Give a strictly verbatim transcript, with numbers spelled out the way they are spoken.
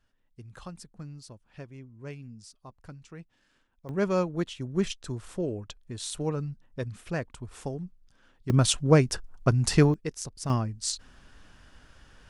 in consequence of heavy rains upcountry. A river which you wish to ford is swollen and flecked with foam. You must wait until it subsides.